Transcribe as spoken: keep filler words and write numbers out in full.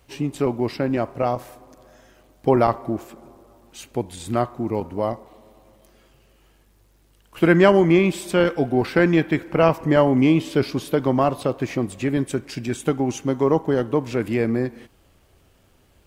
rocznicę ogłoszenia praw Polaków spod znaku Rodła, które miało miejsce, ogłoszenie tych praw miało miejsce szóstego marca tysiąc dziewięćset trzydziestego ósmego roku, jak dobrze wiemy.